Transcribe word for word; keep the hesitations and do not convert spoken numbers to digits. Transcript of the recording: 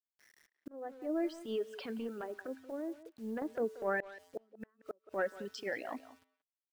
Molecular sieves can be microporous, mesoporous, or macroporous material.